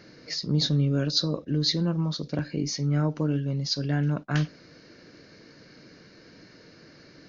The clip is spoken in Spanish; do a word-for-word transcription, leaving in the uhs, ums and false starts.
Miss Universo lució un hermoso traje diseñado por el venezolano Ángel.